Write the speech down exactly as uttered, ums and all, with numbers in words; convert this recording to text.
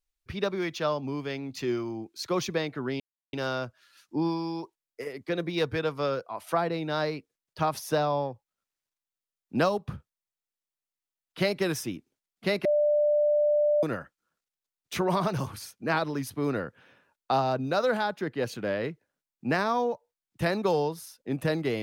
P W H L moving to Scotiabank Arena. Ooh, it's going to be a bit of a, a Friday night, tough sell. Nope. Can't get a seat. Can't get Spooner. Toronto's Natalie Spooner. Uh, another hat trick yesterday. Now ten goals in ten games.